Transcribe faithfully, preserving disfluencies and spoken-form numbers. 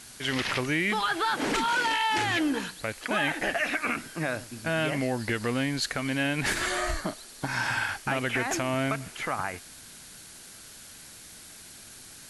With Khalid. For the fallen! I think. uh, and yes. More Gibberlings coming in. Not I a good time. But try.